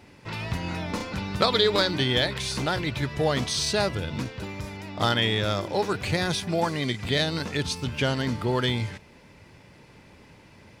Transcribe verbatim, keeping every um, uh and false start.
W M D X ninety-two point seven. On a uh, overcast morning again, it's the John and Gordy